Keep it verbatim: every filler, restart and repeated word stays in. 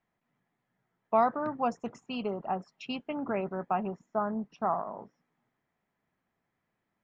Barber was succeeded as chief engraver by his son Charles.